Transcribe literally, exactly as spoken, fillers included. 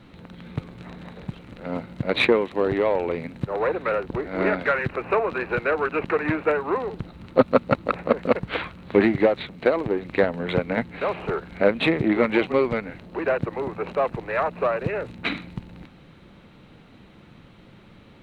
Uh, that shows where you all lean. No, wait a minute. We, uh, we haven't got any facilities in there. We're just going to use that room. But you got some television cameras in there. No, sir. Haven't you? You're going to just move in there? We'd have to move the stuff from the outside in.